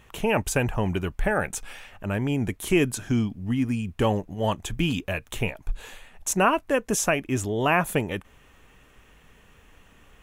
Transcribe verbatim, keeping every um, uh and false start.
camp sent home to their parents. And I mean the kids who really don't want to be at camp. It's not that the site is laughing at